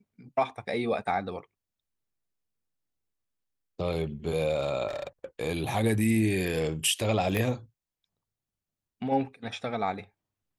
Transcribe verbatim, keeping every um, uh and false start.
براحتك اي وقت عادي برضه. طيب آه، الحاجة دي بتشتغل عليها؟ ممكن اشتغل عليه.